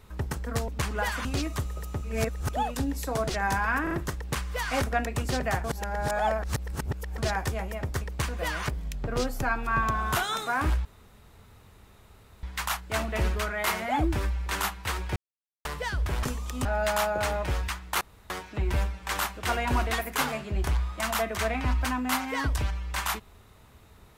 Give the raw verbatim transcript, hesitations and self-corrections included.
terus gula sedikit, baking soda, eh bukan baking soda, uh, udah ya ya baking soda ya. Terus sama apa? Yang udah digoreng, uh, nih. Tuh, kalau yang modelnya kecil kayak gini, yang udah digoreng apa namanya?